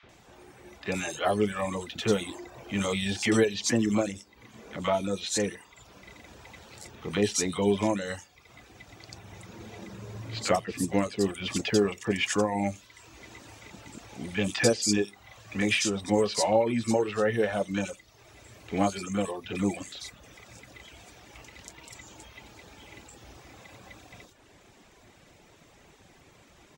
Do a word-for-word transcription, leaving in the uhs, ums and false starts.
then I really don't know what to tell you. You know, you just get ready to spend your money and buy another stator. But basically it goes on there, stop it from going through. This material is pretty strong. We've been testing it, make sure it's going. So all these motors right here have them in it. The ones in the middle are the new ones.